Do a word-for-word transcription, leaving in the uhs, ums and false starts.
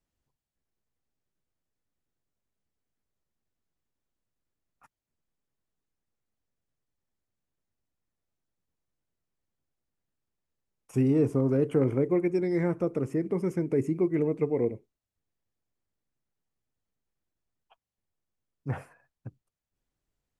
Sí, eso, de hecho, el récord que tienen es hasta trescientos sesenta y cinco kilómetros por hora.